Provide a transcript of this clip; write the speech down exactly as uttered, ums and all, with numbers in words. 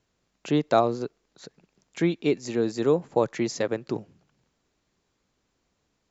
three thousand three eight zero zero four three seven two